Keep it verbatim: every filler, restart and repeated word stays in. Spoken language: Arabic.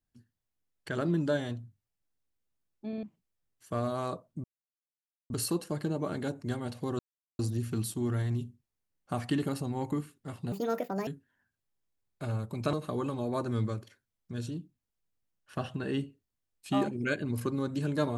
كلام من ده يعني. امم. فبالصدفة كده بقى جت جامعة حورس دي في الصورة يعني. هحكي لك مثلا موقف احنا في موقف والله. آه كنت انا وحولنا مع بعض من بدر. ماشي. فاحنا ايه، في اه. اوراق المفروض نوديها الجامعة.